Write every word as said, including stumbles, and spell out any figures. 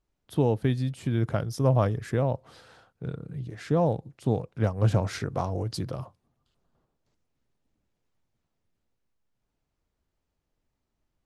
坐飞机去的凯恩斯的话，也是要，呃，也是要坐两个小时吧，我记得。